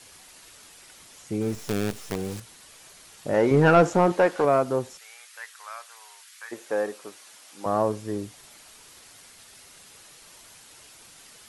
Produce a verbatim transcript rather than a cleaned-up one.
Sim, sim, sim. É, em relação ao teclado, sim, teclado, periféricos, mouse.